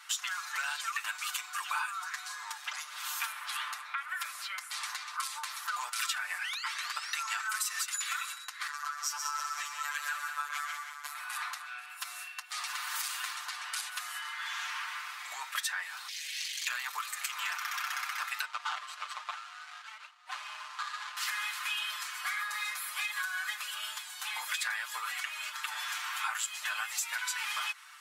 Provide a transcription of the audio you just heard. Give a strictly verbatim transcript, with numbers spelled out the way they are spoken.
Berani dengan bikin perubahan. Gue percaya pentingnya apresiasi diri. Pentingnya berbagi. Gue percaya gaya boleh kekinian, tapi tetap harus tersopan. Gue percaya kalau hidup itu harus dijalani secara seimbang.